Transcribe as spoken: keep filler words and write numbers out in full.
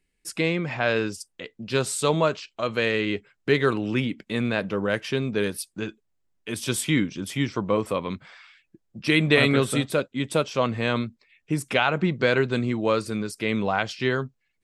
this game has just so much of a bigger leap in that direction that it's that it's just huge. It's huge for both of them. Jaden Daniels, you, t- you touched on him. He's got to be better than he was in this game last year.